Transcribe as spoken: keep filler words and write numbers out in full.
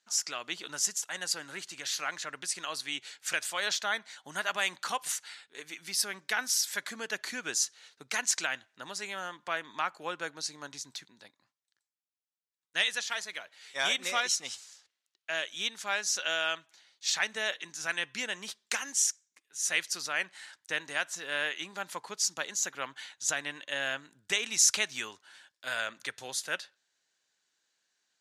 glaube ich, und da sitzt einer so ein richtiger Schrank, schaut ein bisschen aus wie Fred Feuerstein und hat aber einen Kopf wie, wie so ein ganz verkümmerter Kürbis, so ganz klein. Da muss ich immer bei Mark Wahlberg muss ich immer an diesen Typen denken. Na, ist ja scheißegal. Ja, jedenfalls, nee, ich nicht. Äh, jedenfalls äh, scheint er in seiner Birne nicht ganz safe zu sein, denn der hat äh, irgendwann vor kurzem bei Instagram seinen äh, Daily Schedule äh, gepostet.